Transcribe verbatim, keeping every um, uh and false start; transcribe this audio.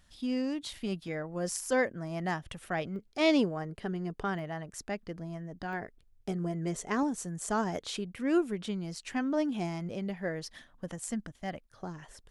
huge figure was certainly enough to frighten anyone coming upon it unexpectedly in the dark. And when Miss Allison saw it, she drew Virginia's trembling hand into hers with a sympathetic clasp.